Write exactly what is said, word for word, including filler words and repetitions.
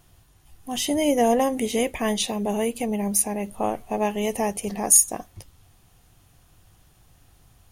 ماشین ایدهآلم ویژهی پنجشنبههایی که میرم سر کار و بقیه تعطیل هستند.